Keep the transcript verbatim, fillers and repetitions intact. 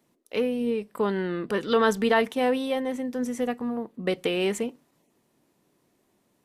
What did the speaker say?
eh, con, pues lo más viral que había en ese entonces era como B T S.